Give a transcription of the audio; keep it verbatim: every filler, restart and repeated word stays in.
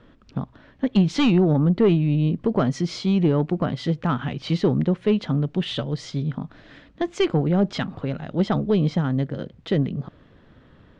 好，那以至于我们对于不管是溪流，不管是大海，其实我们都非常的不熟悉哈。那这个我要讲回来，我想问一下那个振麟哈，